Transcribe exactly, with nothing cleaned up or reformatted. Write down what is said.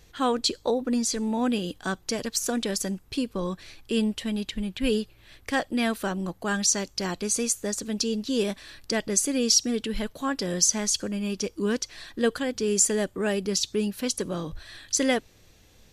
held the opening ceremony of Death of Soldiers and People in twenty twenty-three, Colonel Phạm Ngọc Quang said that this is the seventeenth year that the city's military headquarters has coordinated with localities to celebrate the Spring Festival. Celeb-